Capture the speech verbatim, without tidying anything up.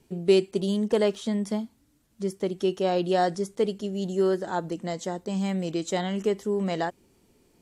बेहतरीन कलेक्शंस हैं। जिस तरीके के आइडियाज़, जिस तरह की वीडियोस आप देखना चाहते हैं मेरे चैनल के थ्रू मैं ला